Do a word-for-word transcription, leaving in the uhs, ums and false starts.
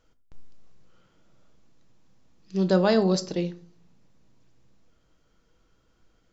ну давай острый